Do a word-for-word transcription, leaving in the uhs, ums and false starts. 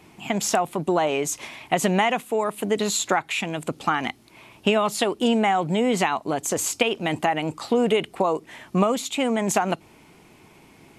himself ablaze as a metaphor for the destruction of the planet. He also emailed news outlets a statement that included, quote, most humans on the